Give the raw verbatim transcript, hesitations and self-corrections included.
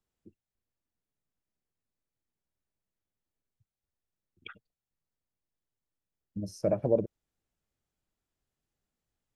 الصراحة برضه